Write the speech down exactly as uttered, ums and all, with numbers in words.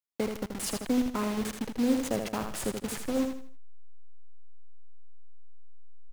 The construction iron sequence are track statistical.